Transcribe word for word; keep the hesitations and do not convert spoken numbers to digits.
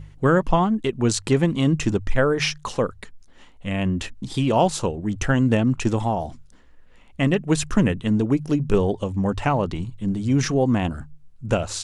Whereupon it was given in to the parish clerk, and he also returned them to the hall. And it was printed in the weekly bill of mortality in the usual manner, thus: